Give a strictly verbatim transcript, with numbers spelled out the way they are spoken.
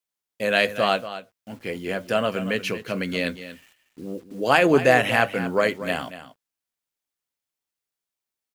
And I thought, okay, you have Donovan Mitchell coming in. Why would that happen right now?